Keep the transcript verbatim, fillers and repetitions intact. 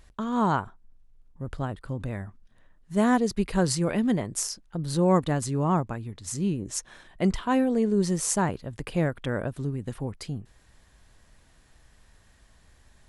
"Ah," replied Colbert, "that is because your Eminence, absorbed as you are by your disease, entirely loses sight of the character of Louis the Fourteenth.